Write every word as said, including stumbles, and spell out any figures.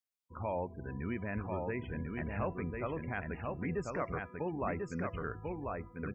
Call to the new evangelization and helping fellow Catholics rediscover full life in the church.